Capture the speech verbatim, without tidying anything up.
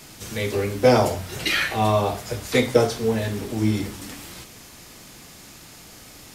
neighboring bell. Uh, I think that's when we